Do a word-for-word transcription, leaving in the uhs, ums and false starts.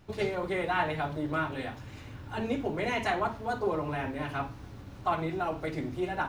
โอเคโอเคได้เลยครับดีมากเลยอ่ะอันนี้ผมไม่แน่ใจว่าว่าตัวโรงแรมเนี่ยครับตอนนี้เราไปถึงที่ระดับ